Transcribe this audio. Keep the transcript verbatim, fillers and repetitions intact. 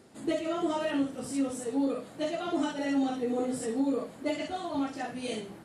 de que vamos a ver a nuestros hijos seguros, de que vamos a tener un matrimonio seguro, de que todo va a marchar bien.